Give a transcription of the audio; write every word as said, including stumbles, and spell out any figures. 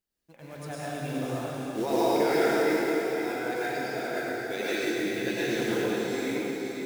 And what's happening in Iran? Well,